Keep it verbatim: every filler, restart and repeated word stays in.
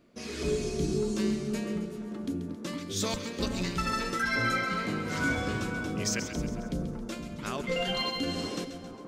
So looking. He said, "How?"